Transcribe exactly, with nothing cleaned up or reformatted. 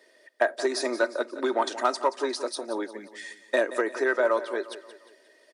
Uh, policing, that uh, we want to transport police, that's something we've been uh, very clear about all through